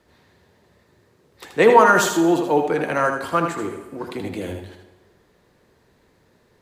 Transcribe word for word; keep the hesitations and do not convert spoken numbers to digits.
They want our schools open and our country working again.